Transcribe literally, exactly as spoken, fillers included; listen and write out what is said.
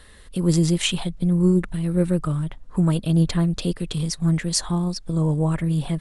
It was as if she had been wooed by a river god, who might any time take her to his wondrous halls below a watery heaven.